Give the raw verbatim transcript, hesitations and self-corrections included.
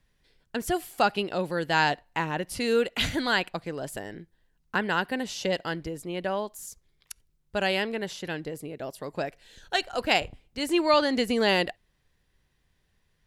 I'm so fucking over that attitude. And like, okay, listen, I'm not going to shit on Disney adults, but I am going to shit on Disney adults real quick. Like, okay, Disney World and Disneyland.